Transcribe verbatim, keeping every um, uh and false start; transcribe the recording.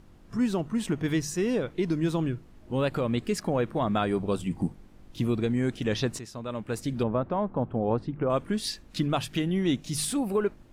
plus en plus le P V C est de mieux en mieux. Bon d'accord, mais qu'est-ce qu'on répond à Mario Bros du coup? Qu'il vaudrait mieux qu'il achète ses sandales en plastique dans vingt ans quand on recyclera plus? Qu'il marche pieds nus et qu'il s'ouvre le...